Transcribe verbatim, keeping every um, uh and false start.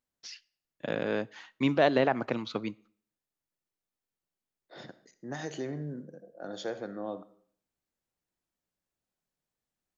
آه، مين بقى اللي هيلعب مكان المصابين؟ ناحية اليمين أنا شايف إن هو